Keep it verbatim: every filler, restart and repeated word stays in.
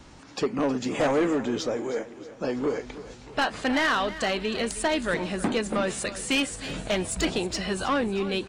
technology, however it is they work. They work. But for now, Davey is savouring his Gizmo success and sticking to his own unique